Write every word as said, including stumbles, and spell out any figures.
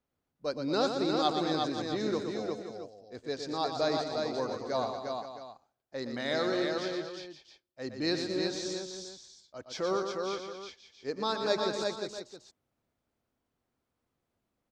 But nothing, my friends, is beautiful if it's not based on the Word of God. A marriage, a business, a church, it might make us